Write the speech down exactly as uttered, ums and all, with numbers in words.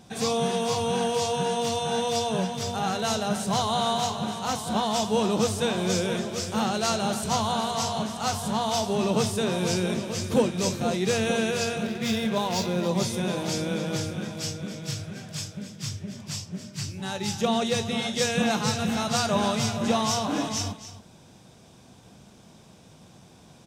على الأصحاب أصحاب الحسين على الأصحاب أصحاب الحسين كل خير بباب الحسين نری جای دیگه همه خبرها اینجا